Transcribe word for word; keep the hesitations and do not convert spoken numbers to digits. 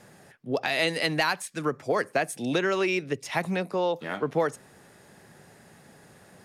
And and that's the reports. That's literally the technical yeah. reports.